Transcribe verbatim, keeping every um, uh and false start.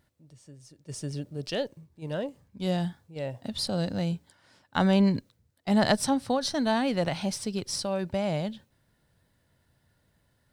this is this is legit, you know? Yeah. Yeah. Absolutely. I mean, and it's unfortunate, eh, that it has to get so bad